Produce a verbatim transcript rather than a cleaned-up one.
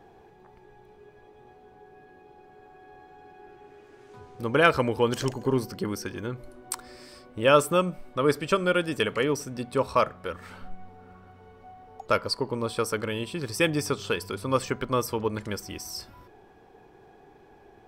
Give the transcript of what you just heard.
Ну, бляха-муха, он решил кукурузу таки высадить, да? Ясно. Новоиспеченные родители. Появился дитё Харпер. Так, а сколько у нас сейчас ограничитель? семьдесят шесть. То есть у нас еще пятнадцать свободных мест есть.